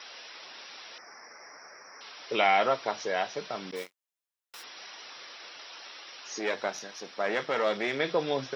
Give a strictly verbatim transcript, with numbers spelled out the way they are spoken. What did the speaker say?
Claro, acá se hace también. Sí, acá se hace paella, pero dime cómo